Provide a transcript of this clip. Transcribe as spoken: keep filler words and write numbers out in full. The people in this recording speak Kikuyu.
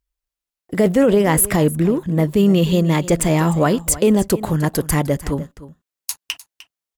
Gathuru rega sky blue na thini hena njata ya white ina tukona tutandatu.